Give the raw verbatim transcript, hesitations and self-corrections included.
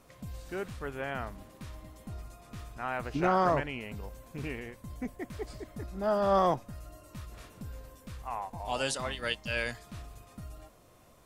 Good for them. Now I have a shot no. from any angle. No. Oh, there's Artie right there.